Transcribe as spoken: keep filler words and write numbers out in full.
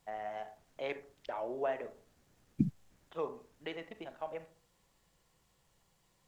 à, em đậu qua được. Thường đi theo tiếp viên hàng không em